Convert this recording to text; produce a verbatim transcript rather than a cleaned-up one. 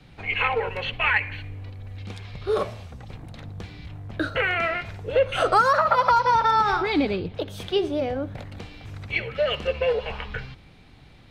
How are my spikes? Oh! Trinity. Excuse you. You love the mohawk.